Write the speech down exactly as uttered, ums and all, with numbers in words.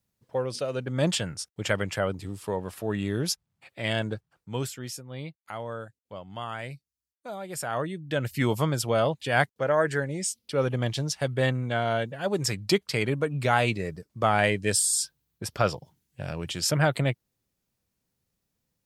portals to other dimensions, which I've been traveling through for over four years. And most recently, our, well, my, well, I guess our, you've done a few of them as well, Jack, but our journeys to other dimensions have been, uh, I wouldn't say dictated, but guided by this this puzzle, uh, which is somehow connected.